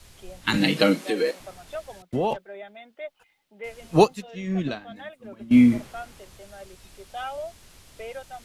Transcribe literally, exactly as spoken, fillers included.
and they don't do it. What? What did you learn when you